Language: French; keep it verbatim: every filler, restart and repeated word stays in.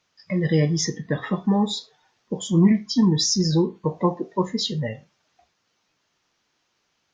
Elle réalise cette performance pour son ultime saison en tant que professionnelle.